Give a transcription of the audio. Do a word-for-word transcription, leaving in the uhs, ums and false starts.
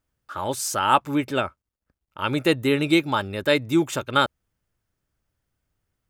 हांव साप विटलां, आमी ते देणगेक मान्यताय दिवंक शकनात.